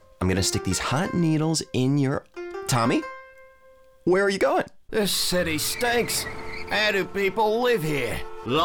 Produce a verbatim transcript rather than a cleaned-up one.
I'm going to stick these hot needles in your... Tommy? Where are you going? This city stinks. How do people live here?